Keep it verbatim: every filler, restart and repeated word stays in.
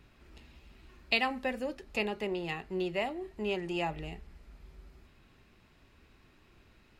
Era un perdut que no temia ni Déu ni el diable.